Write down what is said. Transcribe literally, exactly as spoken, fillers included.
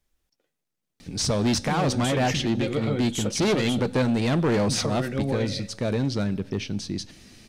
And so these cows yeah, might so actually be, be conceiving, but then the embryo slough because it's got enzyme deficiencies.